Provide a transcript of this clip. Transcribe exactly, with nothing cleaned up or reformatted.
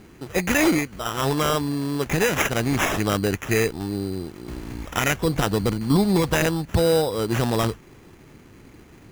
E Grey ha una carriera stranissima perché mh, ha raccontato per lungo tempo, eh, diciamo, la